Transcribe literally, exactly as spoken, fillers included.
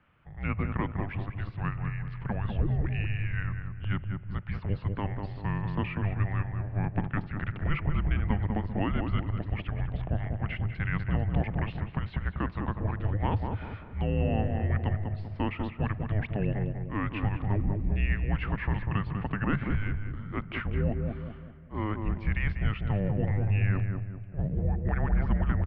неоднократно уже записывали цифровой зум, и я записывался там с Сашей Ловиным в подкасте «Говорит мышь». Мы меня недавно позвали, обязательно послушайте его выпуск, он очень интересный, он тоже просит фальсификацию, как выходил у нас, но мы там, там с Сашей спорим, потому что он э, человек ну, не очень хорошо разбирается в фотографии, отчего э, интереснее, что он не, у, у него не замыленный